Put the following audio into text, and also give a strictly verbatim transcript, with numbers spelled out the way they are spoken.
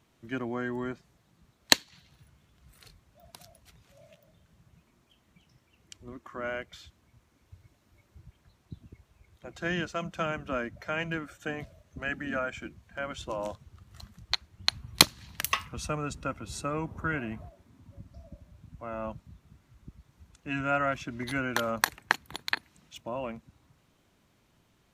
get away with. Little cracks. I tell you, sometimes I kind of think maybe I should have a saw, because some of this stuff is so pretty. Wow. Either that or I should be good at uh, spalling.